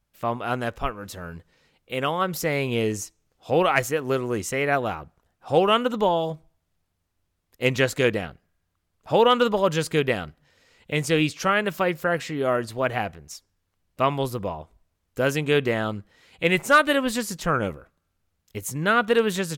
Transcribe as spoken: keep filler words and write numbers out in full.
on that punt return. And all I'm saying is, hold on. I said literally, say it out loud. Hold on to the ball and just go down. Hold on to the ball, just go down. And so he's trying to fight for extra yards. What happens? Fumbles the ball. Doesn't go down. And it's not that it was just a turnover. It's not that it was just a